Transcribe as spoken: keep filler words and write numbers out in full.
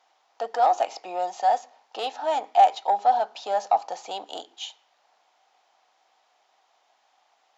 The girl's experiences gave her an edge over her peers of the same age.